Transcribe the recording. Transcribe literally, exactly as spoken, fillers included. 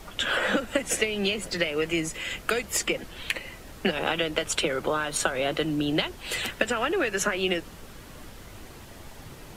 Staying yesterday with his goat skin. No, I don't. That's terrible. I'm sorry, I didn't mean that. But I wonder where this hyena...